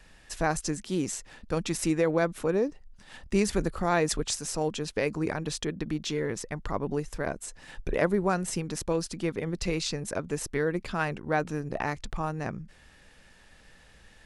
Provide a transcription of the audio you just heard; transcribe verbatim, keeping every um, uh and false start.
as fast as geese. Don't you see they're web-footed? These were the cries which the soldiers vaguely understood to be jeers and probably threats, but every one seemed disposed to give invitations of this spirited kind rather than to act upon them.